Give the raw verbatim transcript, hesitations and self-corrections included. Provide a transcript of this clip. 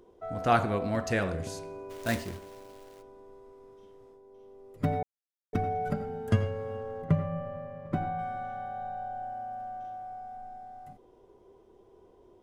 We'll talk about more tailors. Thank you.